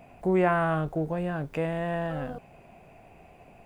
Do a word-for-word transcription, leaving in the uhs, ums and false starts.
กูอยากกูก็อยากแก้